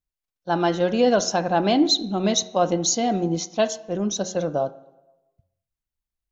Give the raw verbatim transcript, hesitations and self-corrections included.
La majoria dels sagraments només poden ser administrats per un sacerdot.